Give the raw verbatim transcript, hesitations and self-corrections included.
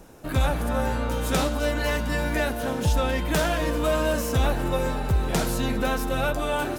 Как твоим теплым летним ветром, что играет в волосах твоих, я всегда с тобой.